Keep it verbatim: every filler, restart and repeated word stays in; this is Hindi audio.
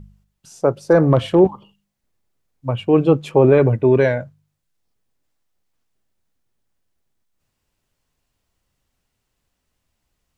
सबसे मशहूर मशहूर जो छोले भटूरे हैं।